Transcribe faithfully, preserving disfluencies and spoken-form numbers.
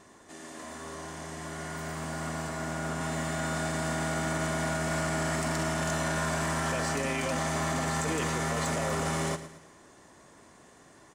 Сейчас я ее навстречу поставлю.